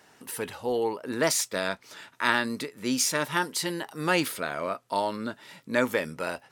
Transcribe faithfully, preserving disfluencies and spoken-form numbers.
Watford Hall, Leicester, and the Southampton Mayflower on November